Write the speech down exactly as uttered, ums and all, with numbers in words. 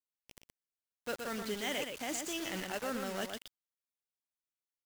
But from genetic testing and other molecular